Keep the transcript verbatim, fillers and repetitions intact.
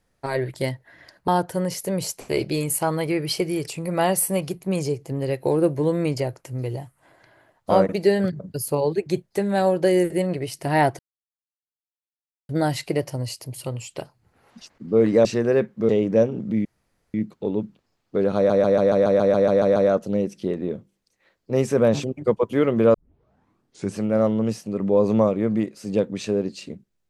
halbuki. Aa, tanıştım işte bir insanla gibi bir şey değil. Çünkü Mersin'e gitmeyecektim direkt. Orada bulunmayacaktım bile. Ama bir Aynen. dönüm noktası oldu. Gittim ve orada dediğim gibi işte hayatımın aşkıyla tanıştım sonuçta. Böyle ya şeyler hep böyle şeyden büyük, büyük olup böyle hay hay hay hay hay hay hay hay hay hayatına etki ediyor. Neyse ben şimdi kapatıyorum. Biraz sesimden anlamışsındır. Boğazım ağrıyor. Bir sıcak bir şeyler içeyim.